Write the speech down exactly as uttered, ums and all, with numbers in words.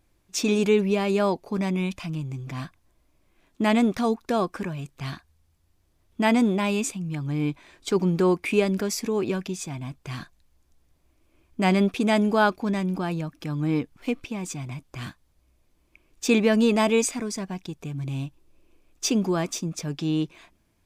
진리를 위하여 고난을 당했는가? 나는 더욱더 그러했다. 나는 나의 생명을 조금도 귀한 것으로 여기지 않았다. 나는 비난과 고난과 역경을 회피하지 않았다. 질병이 나를 사로잡았기 때문에 친구와 친척이